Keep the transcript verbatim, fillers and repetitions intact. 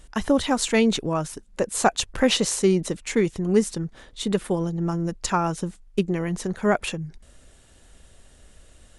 I thought how strange it was that such precious seeds of truth and wisdom should have fallen among the tares of ignorance and corruption.